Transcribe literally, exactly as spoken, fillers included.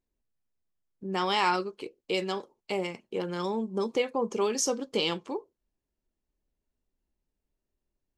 Não é algo que eu não é, eu não não tenho controle sobre o tempo.